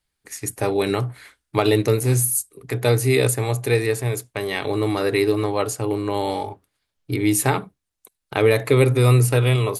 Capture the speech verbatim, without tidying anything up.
Sí está bueno. Vale, entonces, ¿qué tal si hacemos tres días en España? Uno Madrid, uno Barça, uno Ibiza. Habría que ver de dónde salen los